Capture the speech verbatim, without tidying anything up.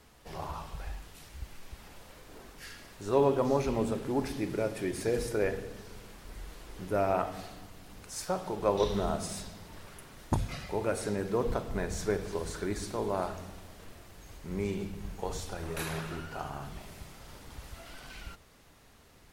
hvale. Iz ovoga možemo zaključiti, braćo i sestre, da svakoga od nas, koga se ne dotakne svetlost Hristova, mi ostajemo u tami.